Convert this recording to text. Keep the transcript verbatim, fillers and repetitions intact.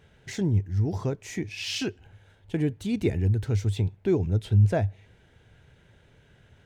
是你如何去试。这就是第一点，人的特殊性对我们的存在